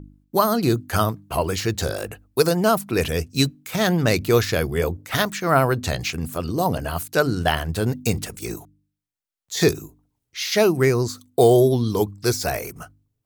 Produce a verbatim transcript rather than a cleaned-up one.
While you can't polish a turd, with enough glitter you can make your showreel capture our attention for long enough to land an interview. two. Showreels all look the same.